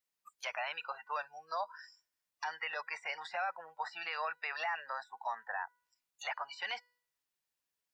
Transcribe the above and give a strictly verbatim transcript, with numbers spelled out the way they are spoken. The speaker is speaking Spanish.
y académicos de todo el mundo ante lo que se denunciaba como un posible golpe blando en su contra. Y las condiciones